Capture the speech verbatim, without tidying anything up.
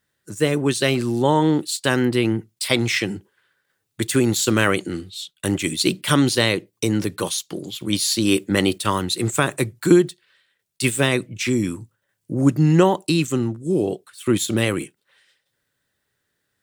there was a long-standing tension between Samaritans and Jews. It comes out in the Gospels. We see it many times. In fact, a good, devout Jew would not even walk through Samaria.